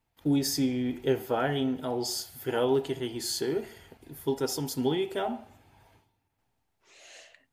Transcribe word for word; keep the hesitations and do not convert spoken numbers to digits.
Hoe is uw ervaring als vrouwelijke regisseur? Voelt dat soms moeilijk aan?